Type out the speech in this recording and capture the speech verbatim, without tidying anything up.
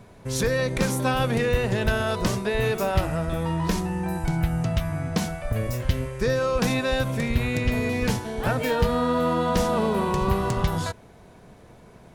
Sé que está bien a dónde vas. Te oí decir adiós.